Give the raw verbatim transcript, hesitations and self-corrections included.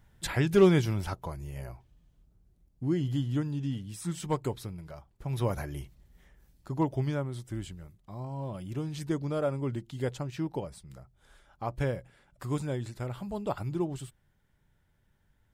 잘 드러내주는 사건이에요. 왜 이게 이런 일이 있을 수밖에 없었는가, 평소와 달리. 그걸 고민하면서 들으시면 아, 이런 시대구나라는 걸 느끼기가 참 쉬울 것 같습니다. 앞에 그것은 알기 싫다를 한 번도 안 들어보셔서